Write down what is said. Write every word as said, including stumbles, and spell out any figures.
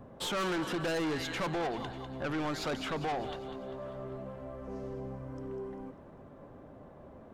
Sermon today is troubled. Everyone say troubled.